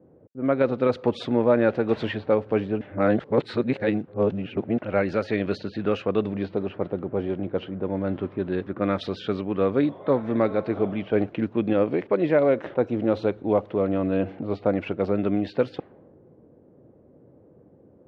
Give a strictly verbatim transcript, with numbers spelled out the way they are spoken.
Wymaga to teraz podsumowania tego, co się stało w październiku. Realizacja inwestycji doszła do dwudziestego czwartego października, czyli do momentu, kiedy wykonawca zszedł z budowy i to wymaga tych obliczeń kilkudniowych. W poniedziałek taki wniosek uaktualniony zostanie przekazany do ministerstwa.